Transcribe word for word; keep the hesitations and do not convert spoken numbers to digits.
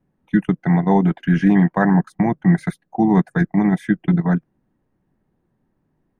jutud tema loodud režiimi paremaks muutumisest kuuluvad vaid muinasjuttude valka.